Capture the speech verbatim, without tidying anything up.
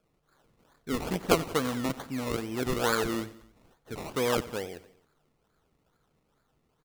So she comes from a much more literary, historical